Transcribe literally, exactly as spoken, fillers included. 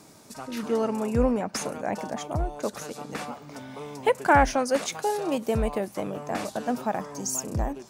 videolarıma yorum yapsanız arkadaşlar çok sevinirim. Hep karşınıza çıkan ve Demet Özdemir'den, Adam Farah dizisinden